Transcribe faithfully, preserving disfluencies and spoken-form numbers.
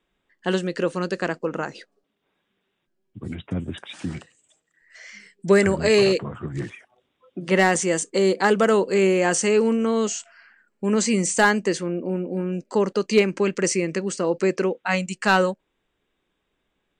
a los micrófonos de Caracol Radio. Buenas tardes, Cristina. Bueno, eh, gracias. Eh, Álvaro, eh, hace unos, unos instantes, un, un, un corto tiempo, el presidente Gustavo Petro ha indicado